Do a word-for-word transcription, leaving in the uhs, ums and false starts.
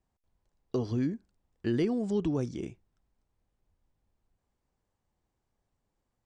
Rue Léon Vaudoyer.